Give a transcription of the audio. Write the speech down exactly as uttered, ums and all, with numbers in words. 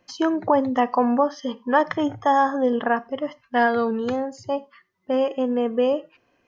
La canción cuenta con voces no acreditadas del rapero estadounidense P N B